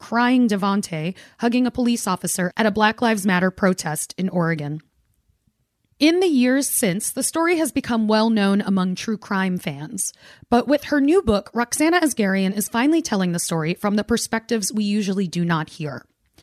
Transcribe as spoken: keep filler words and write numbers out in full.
crying Devontae hugging a police officer at a Black Lives Matter protest in Oregon. In the years since, the story has become well known among true crime fans. But with her new book, Roxana Asgharian is finally telling the story from the perspectives we usually do not hear.